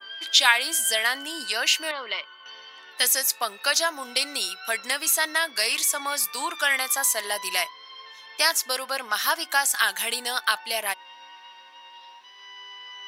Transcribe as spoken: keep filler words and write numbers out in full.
चाळीस जणांनी यश मिळवलंय. तसंच पंकजा मुंडेंनी फडणवीसांना गैरसमज दूर करण्याचा सल्ला दिलाय. त्याचबरोबर महाविकास आघाडीनं आपल्या